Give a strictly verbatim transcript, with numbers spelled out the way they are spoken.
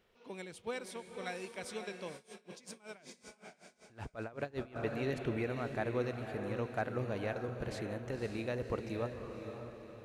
con el esfuerzo, con la dedicación de todos. Muchísimas gracias. Las palabras de bienvenida estuvieron a cargo del ingeniero Carlos Gallardo, presidente de Liga Deportiva